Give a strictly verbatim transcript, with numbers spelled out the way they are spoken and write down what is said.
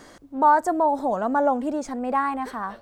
บอสจะโมโหแล้วมาลงที่ดิฉันไม่ได้นะคะ